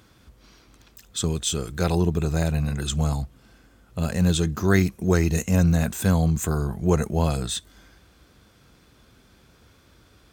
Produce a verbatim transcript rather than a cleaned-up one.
So it's uh, got a little bit of that in it as well. Uh, and is a great way to end that film for what it was.